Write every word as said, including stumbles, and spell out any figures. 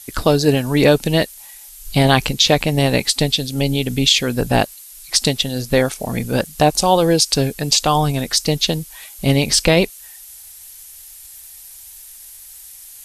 close it and reopen it, and I can check in that extensions menu to be sure that that extension is there for me. But that's all there is to installing an extension in Inkscape.